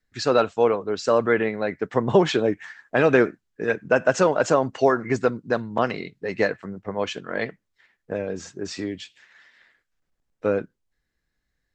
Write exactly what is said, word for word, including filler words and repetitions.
if you saw that photo, they're celebrating like the promotion. Like I know they that that's how that's how important, because the the money they get from the promotion, right, uh, is is huge. But